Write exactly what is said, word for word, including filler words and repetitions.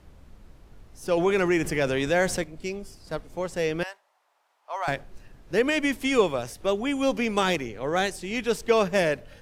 So we're going to read it together. Are you there? Second Kings chapter four. Say amen. All right. There may be few of us, but we will be mighty. All right. So you just go ahead.